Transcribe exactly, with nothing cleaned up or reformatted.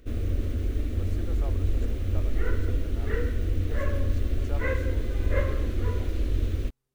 Les seves obres es publicaven en setmanals i es comercialitzaven a Sagunt.